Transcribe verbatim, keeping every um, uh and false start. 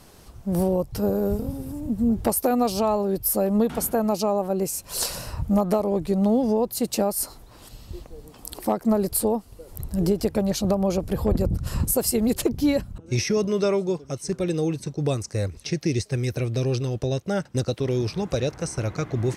Вот. Постоянно жалуются, и мы постоянно жаловались на дороги. Ну вот сейчас факт налицо. Дети, конечно, домой уже приходят совсем не такие. Еще одну дорогу отсыпали на улице Кубанская. четыреста метров дорожного полотна, на которое ушло порядка сорока кубов